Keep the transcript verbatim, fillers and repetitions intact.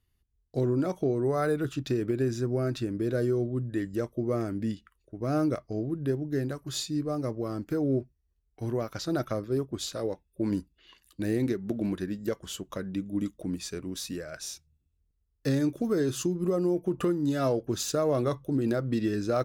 Olunaku olwaleero kiteeberezebwa nti embeera y'obudde ejja kuba mbi kubanga obudde bugenda kusiiba nga bwa mpewo. Olwo akasana kaveeyo ku ssaawa kkumi naye ng'ebbugumu terijja kusukka diguli kkumi Celsius. Enkuba esuubirwa n'okutonnya awo ku ssaawa nga kkumi na bbiri eza